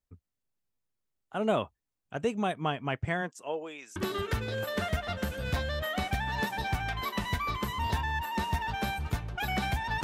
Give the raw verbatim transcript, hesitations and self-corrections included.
I don't know. I think my my my parents always.